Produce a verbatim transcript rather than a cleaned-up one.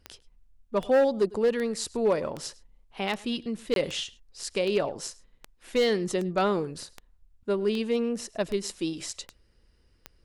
Behold the glittering spoils, half-eaten fish, scales, fins and bones, the leavings of his feast.